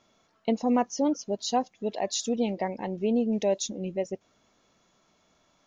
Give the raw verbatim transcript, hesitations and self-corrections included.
Informationswirtschaft wird als Studiengang an wenigen deutschen Universitäten